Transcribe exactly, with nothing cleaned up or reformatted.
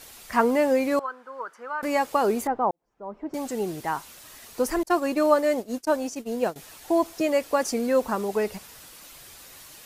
강릉의료원도 재활의학과 의사가 없어 휴진 중입니다. 또 삼척의료원은 이천이십이 년 호흡기 내과 진료 과목을